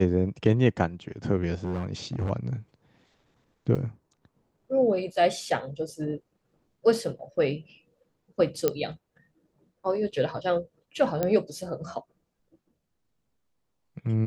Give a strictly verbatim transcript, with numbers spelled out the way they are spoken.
人给你的感觉，特别是让你喜欢的。对，因为我一直在想，就是为什么会会这样，然后又觉得好像就好像又不是很好。嗯